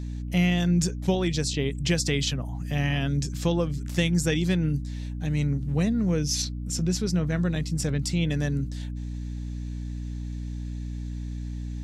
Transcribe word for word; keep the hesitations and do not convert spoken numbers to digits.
and fully gesta- gestational and full of things that even, I mean, when was, so this was November nineteen seventeen, and then